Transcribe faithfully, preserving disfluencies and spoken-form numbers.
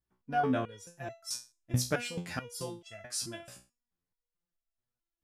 now known as X, and Special Counsel Jack Smith.